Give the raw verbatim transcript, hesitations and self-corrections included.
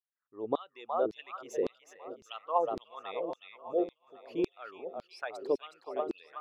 ৰোমা দেৱনাথে লিখিছে, প্ৰাতঃ ভ্ৰমণে মোক সুখী আৰু স্বাস্থ্যৱান কৰি তোলে।